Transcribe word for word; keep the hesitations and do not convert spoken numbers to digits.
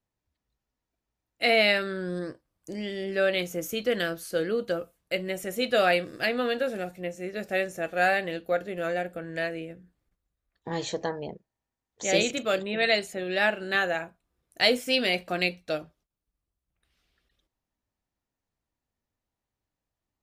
Em, lo necesito en absoluto. Eh, Necesito, hay, hay momentos en los que necesito estar encerrada en el cuarto y no hablar con nadie. Ay, yo también. Y Sí, ahí sí, tipo sí, ni sí. ver el celular, nada. Ahí sí me desconecto.